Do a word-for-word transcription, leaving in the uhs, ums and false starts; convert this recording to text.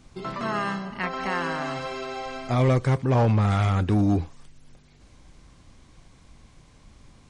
ทางอากาศเอาละครับเรามาดู